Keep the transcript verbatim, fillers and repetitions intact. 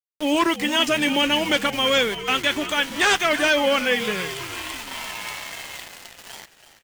Uhuru Kenyatta ni mwanaume kama wewe, angekukanyaga hujawahi uone ile.